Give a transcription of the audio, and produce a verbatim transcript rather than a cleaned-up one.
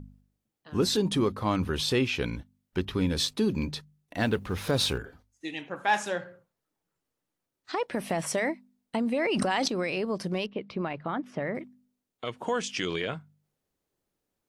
Listen to a conversation between a student and a professor. Student professor. Hi, Professor. I'm very glad you were able to make it to my concert. Of course, Julia.